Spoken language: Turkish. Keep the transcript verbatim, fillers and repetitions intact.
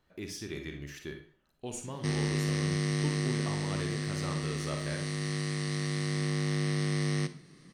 esir edilmişti. Osmanlı ordusunun Kutbul Amare'de kazandığı zafer